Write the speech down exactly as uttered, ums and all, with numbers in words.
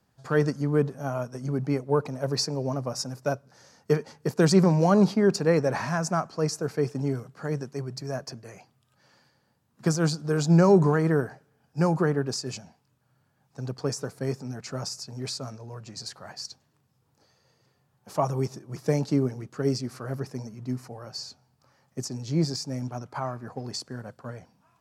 pray that you would uh, that you would be at work in every single one of us. And if that if, if there's even one here today that has not placed their faith in you, I pray that they would do that today. Because there's there's no greater, no greater decision than to place their faith and their trust in your Son, the Lord Jesus Christ. Father, we th- we thank you and we praise you for everything that you do for us. It's in Jesus' name, by the power of your Holy Spirit, I pray.